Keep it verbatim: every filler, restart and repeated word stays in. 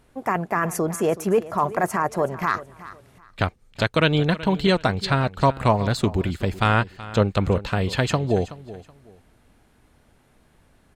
ป้องกันการสูญเสียชีวิตของประชาชนค่ะครับจากกรณีนักท่องเที่ยวต่างชาติครอบครองและสูบบุหรี่ไฟฟ้าจนตำรวจไทยใช้ช่องโหว่